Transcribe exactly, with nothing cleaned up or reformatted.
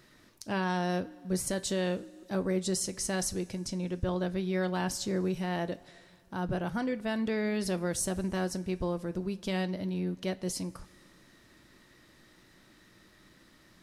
uh, was such a outrageous success. We continue to build every year. Last year we had uh, about one hundred vendors, over seven thousand people over the weekend, and you get this incredible